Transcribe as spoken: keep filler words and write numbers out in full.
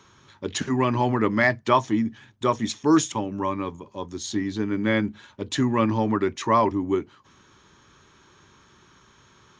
a two-run homer to Matt Duffy, Duffy's first home run of, of the season, and then a two-run homer to Trout, who would